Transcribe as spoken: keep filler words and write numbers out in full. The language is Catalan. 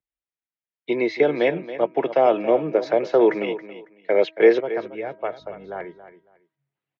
Inicialment va portar el nom de Sant Sadurní, que després va canviar per Sant Hilari.